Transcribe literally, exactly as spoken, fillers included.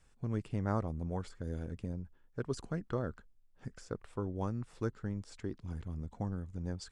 When we came out on the Morskaya again, it was quite dark, except for one flickering streetlight on the corner of the Nevsky